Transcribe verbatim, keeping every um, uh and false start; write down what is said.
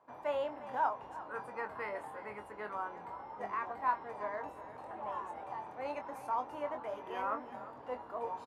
famed goat. That's a good face. I think it's a good one. The apricot preserves, amazing. When you get the salty of the bacon, yeah. the goat